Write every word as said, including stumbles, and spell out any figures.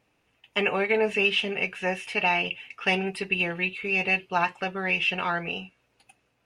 An organization exists today claiming to be a recreated Black Liberation Army.